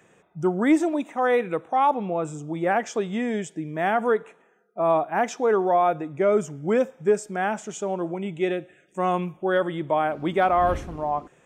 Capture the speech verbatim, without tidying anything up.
The reason we created a problem was is we actually used the Maverick uh, actuator rod that goes with this master cylinder when you get it from wherever you buy it. We got ours from Rock.